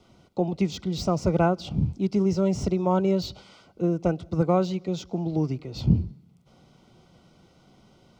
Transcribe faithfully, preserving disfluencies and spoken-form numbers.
com motivos que lhes são sagrados e utilizam em cerimónias tanto pedagógicas como lúdicas.